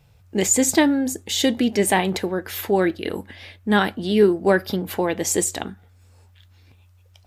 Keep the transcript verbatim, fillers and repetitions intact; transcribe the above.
The systems should be designed to work for you, not you working for the system.